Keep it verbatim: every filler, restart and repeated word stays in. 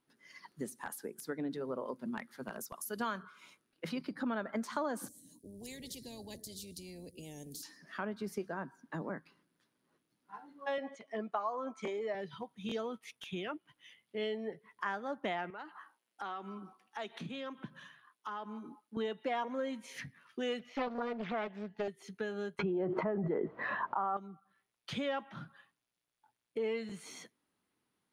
this past week. So we're going to do a little open mic for that as well. So Dawn, if you could come on up and tell us, where did you go? What did you do? And how did you see God at work? I went and volunteered at Hope Heals Camp in Alabama, um, a camp um, where families with someone who has a disability attended. Um, camp is